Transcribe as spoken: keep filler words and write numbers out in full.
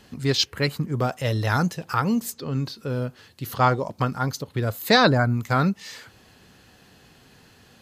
Wir sprechen über erlernte Angst und äh, die Frage, ob man Angst auch wieder verlernen kann.